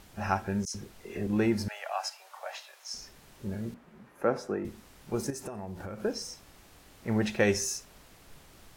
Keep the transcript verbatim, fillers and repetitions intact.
that happens, it leaves me asking questions. You know, firstly, was this done on purpose? In which case,